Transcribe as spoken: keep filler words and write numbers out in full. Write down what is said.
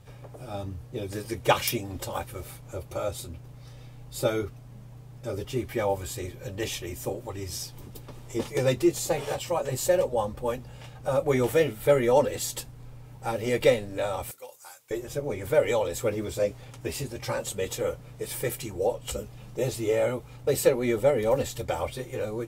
um, you know, the, the gushing type of, of person. So you know, the G P O obviously initially thought, well, he's, he, they did say, that's right, they said at one point, uh, well, you're very, very honest. And he again, uh, I forgot that bit, they said, well, you're very honest, when he was saying, this is the transmitter, it's fifty watts, and there's the aerial. They said, well, you're very honest about it, you know,